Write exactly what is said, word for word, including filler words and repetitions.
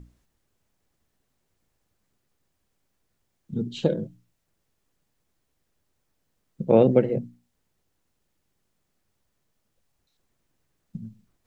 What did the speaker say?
अच्छा। बहुत बढ़िया।